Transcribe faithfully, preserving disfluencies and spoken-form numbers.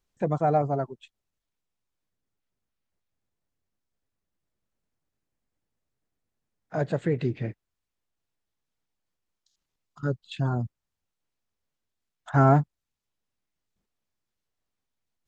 से मसाला वसाला कुछ। अच्छा फिर ठीक है। अच्छा। हाँ